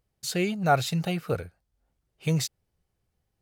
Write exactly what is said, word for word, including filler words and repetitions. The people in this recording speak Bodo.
गासै नारसिनथायफोर, हिंसा